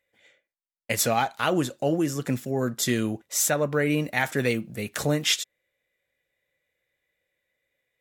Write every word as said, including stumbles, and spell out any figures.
And so I, I was always looking forward to celebrating after they, they clinched.